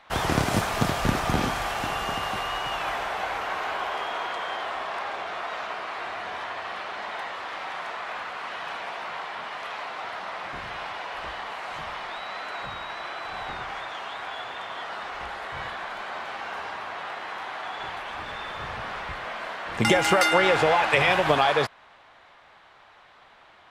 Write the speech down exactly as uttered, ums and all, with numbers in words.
The guest referee has a lot to handle tonight.